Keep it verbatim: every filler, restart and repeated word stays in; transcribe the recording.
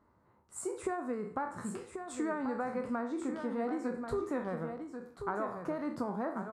Si tu avais, Patrick, si tu, avais, tu as Patrick, une baguette magique qui réalise tous tes rêves. Alors, quel est ton rêve ?